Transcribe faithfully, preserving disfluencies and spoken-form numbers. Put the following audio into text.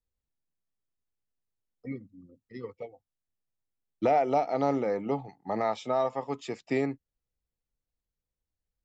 ايوه. ايوه طبعا. لا لا، انا اللي قايل لهم، ما انا عشان اعرف اخد شيفتين.